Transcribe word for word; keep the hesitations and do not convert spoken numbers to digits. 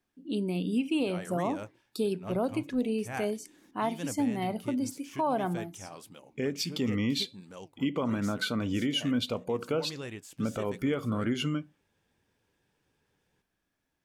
Είναι ήδη εδώ και οι πρώτοι τουρίστες άρχισαν να έρχονται στη χώρα μας. Έτσι και εμείς είπαμε να ξαναγυρίσουμε στα podcast με τα οποία γνωρίζουμε